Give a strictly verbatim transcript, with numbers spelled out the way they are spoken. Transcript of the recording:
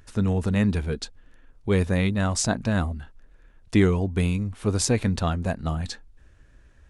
the northern end of it, where they now sat down, the Earl being, for the second time that night,